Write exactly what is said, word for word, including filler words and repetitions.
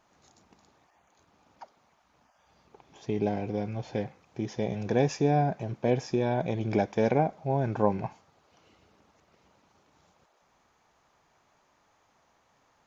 Sí, la verdad no sé. Dice en Grecia, en Persia, en Inglaterra o en Roma.